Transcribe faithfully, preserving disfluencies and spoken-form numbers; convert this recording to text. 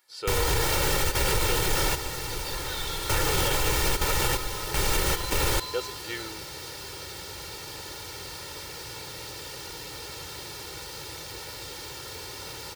So it doesn't do